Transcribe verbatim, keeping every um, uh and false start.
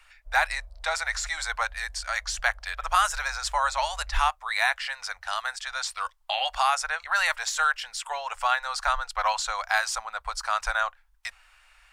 That, it doesn't excuse it, but it's expected. But the positive is, as far as all the top reactions and comments to this, they're all positive. You really have to search and scroll to find those comments, but also, as someone that puts content out,